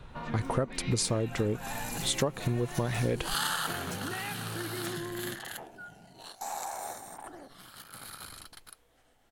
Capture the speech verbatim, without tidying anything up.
I crept beside Drake, struck him with my head.